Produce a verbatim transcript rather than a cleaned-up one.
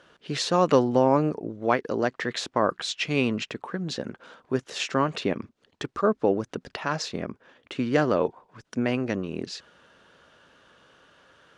He saw the long, white electric sparks change to crimson with the strontium, to purple with the potassium, to yellow with the manganese.